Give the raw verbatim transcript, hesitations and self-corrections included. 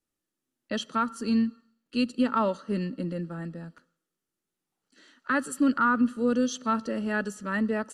Er sprach zu ihnen: Geht ihr auch hin in den Weinberg. Als es nun Abend wurde, sprach der Herr des Weinbergs